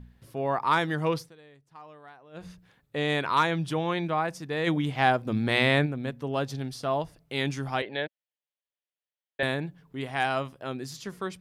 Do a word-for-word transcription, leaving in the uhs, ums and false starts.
For I am your host today, Tyler Ratliff, and I am joined by today, we have the man, the myth, the legend himself, Andrew Heitinen. And we have, um, is this your first